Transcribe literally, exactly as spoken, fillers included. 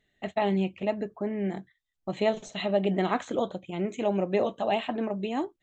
فعلا هي الكلاب بتكون وفية لصاحبها جدا عكس القطط. يعني انت لو مربية قطة او اي حد مربيها